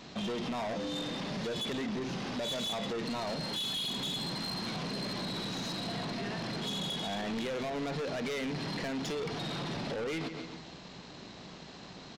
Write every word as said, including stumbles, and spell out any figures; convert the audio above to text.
Update now. Just click this button, update now, and here one message again, come to read